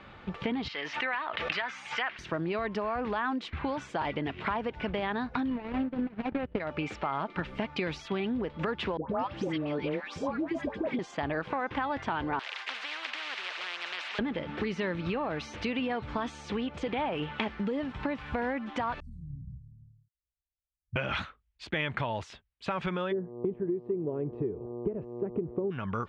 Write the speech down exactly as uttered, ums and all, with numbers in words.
Finishes throughout. Just steps from your door, lounge poolside in a private cabana, unwind in the hydrotherapy spa, perfect your swing with virtual golf simulators, or visit the fitness center for a Peloton ride. Availability at Langham is limited. Reserve your Studio Plus suite today at live preferred dot com. Ugh. Spam calls. Sound familiar? Introducing Line two. Get a second phone number